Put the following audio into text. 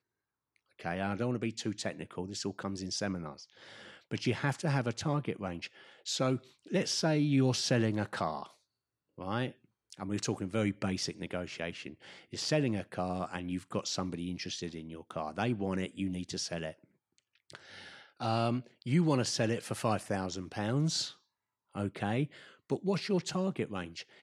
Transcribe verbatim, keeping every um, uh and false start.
Okay, I don't want to be too technical. This all comes in seminars. But you have to have a target range. So let's say you're selling a car, right? And we're talking very basic negotiation. You're selling a car and you've got somebody interested in your car. They want it. You need to sell it. Um, you want to sell it for five thousand pounds. Okay. But what's your target range?